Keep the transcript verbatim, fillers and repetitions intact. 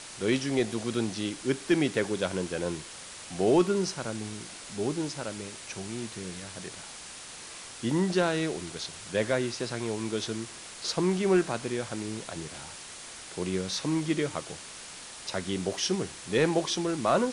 너희 중에 누구든지 으뜸이 되고자 하는 자는 모든 사람이 모든 사람의 종이 되어야 하리라. 인자에 온 것은 내가 이 세상에 온 것은 섬김을 받으려 함이 아니라 도리어 섬기려 하고 자기 목숨을 내 목숨을 많은